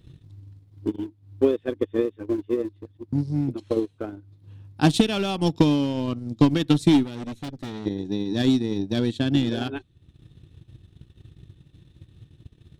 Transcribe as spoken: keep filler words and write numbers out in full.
y puede ser que se dé esa coincidencia, ¿sí? Uh-huh. No fue buscada. Ayer hablábamos con, con Beto Silva, dirigente de, de, de ahí de, de Avellaneda.